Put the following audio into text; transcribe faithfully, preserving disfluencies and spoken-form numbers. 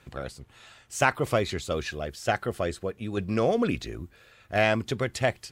person. Sacrifice your social life, sacrifice what you would normally do um, to protect